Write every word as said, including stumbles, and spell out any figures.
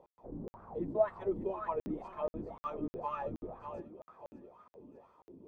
If I could afford one of these colours, I would buy it.